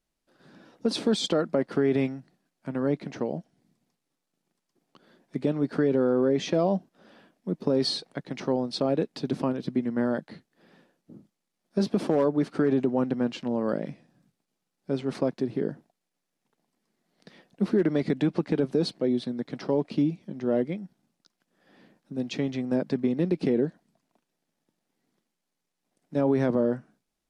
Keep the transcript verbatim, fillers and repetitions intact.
Let's first start by creating an array control. Again, we create our array shell. We place a control inside it to define it to be numeric. As before, we've created a one-dimensional array, as reflected here. If we were to make a duplicate of this by using the control key and dragging, and then changing that to be an indicator, now we have our